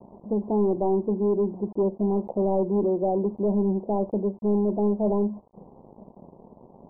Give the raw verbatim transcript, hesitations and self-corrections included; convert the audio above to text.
Desen yabancı bir ilişki yaşamak kolay değil. Özellikle hani hiç arkadaşlarından falan